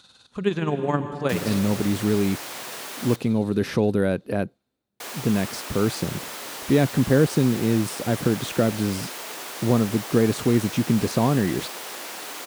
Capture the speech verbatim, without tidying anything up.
Put it in a warm place. And nobody's really looking over their shoulder at, at the next person. But yeah, comparison is, I've heard described as one of the greatest ways that you can dishonor yourself.